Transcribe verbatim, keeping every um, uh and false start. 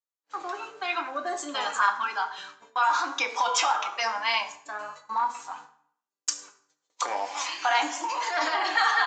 아, 너무 힘들어. 이거 못 하신다. 네, 다 거의 다 오빠랑 함께 버텨왔기 때문에 진짜 고마웠어. 고마워. 그래.